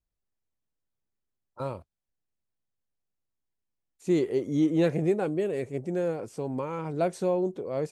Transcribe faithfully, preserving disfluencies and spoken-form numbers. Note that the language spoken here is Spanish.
Ah, sí, eh, y, y en Argentina también, en Argentina son más laxos aún, a veces